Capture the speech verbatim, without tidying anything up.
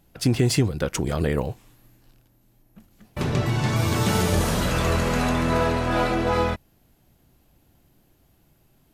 今天新闻的主要内容。